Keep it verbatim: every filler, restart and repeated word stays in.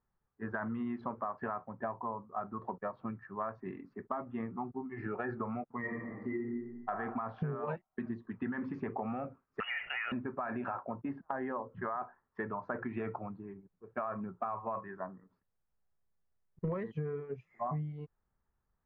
les amis sont partis raconter encore à d'autres personnes, tu vois, c'est c'est pas bien. Donc, vaut mieux je reste dans mon coin avec ma soeur, ouais. on peut discuter, même si c'est comment, je ne peux pas aller raconter ça ailleurs, tu vois. C'est dans ça que j'ai grandi. Je préfère ne pas avoir des amis. Oui, je, je suis